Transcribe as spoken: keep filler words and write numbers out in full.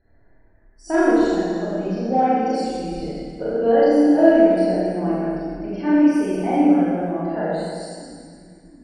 Sandwich nest colonies are widely distributed, but the bird is an early returning migrant and can be seen anywhere along our coasts.